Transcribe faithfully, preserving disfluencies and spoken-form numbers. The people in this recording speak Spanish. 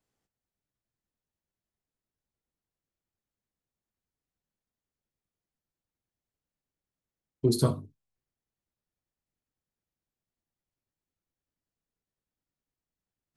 Justo.